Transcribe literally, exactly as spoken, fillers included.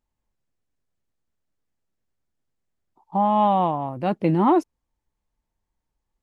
はあ、だってナース